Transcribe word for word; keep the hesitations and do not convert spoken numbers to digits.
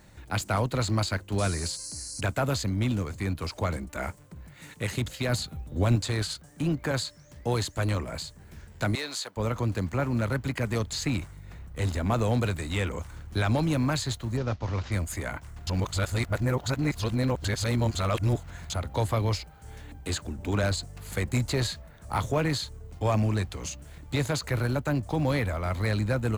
hasta otras más actuales, datadas en mil novecientos cuarenta. Egipcias, guanches, incas o españolas. También se podrá contemplar una réplica de Otzi, el llamado hombre de hielo, la momia más estudiada por la ciencia. Sarcófagos, esculturas, fetiches, ajuares o amuletos, piezas que relatan cómo era la realidad de los